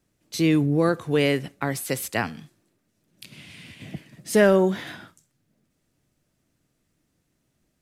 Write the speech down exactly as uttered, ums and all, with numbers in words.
to work with our system. So